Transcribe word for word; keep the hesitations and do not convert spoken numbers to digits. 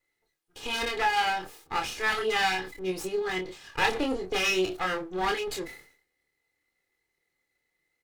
Canada, Australia, New Zealand, I think that they are wanting to